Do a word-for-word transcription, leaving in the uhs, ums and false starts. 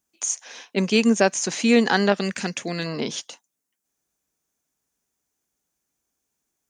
im Gegensatz zu vielen anderen Kantonen nicht.